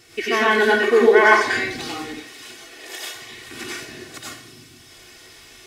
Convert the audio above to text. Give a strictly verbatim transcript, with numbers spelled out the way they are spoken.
If you find another cool rock,